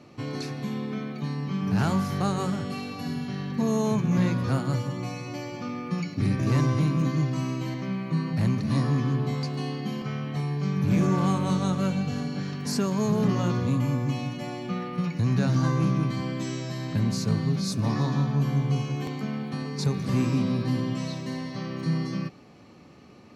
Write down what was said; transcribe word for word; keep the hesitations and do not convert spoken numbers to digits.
Alpha, Omega, beginning and end. You are so loving, and I am so small. So please